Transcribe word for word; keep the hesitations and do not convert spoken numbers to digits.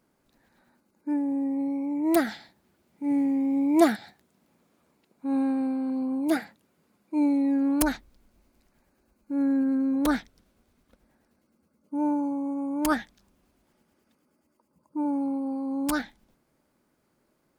嗯呐，嗯呐，嗯呐，嗯哇，嗯哇，嗯哇，嗯哇。